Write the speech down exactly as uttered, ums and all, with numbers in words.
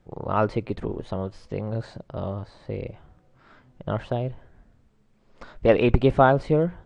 I'll take you through some of the things. Uh, say, in our side, we have A P K files here.